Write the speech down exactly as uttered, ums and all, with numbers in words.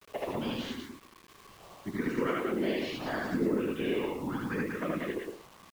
Because reclamation has more to do with economic